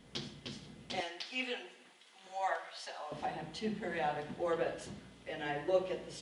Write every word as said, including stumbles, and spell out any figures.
And even more so if I have two periodic orbits and I look at the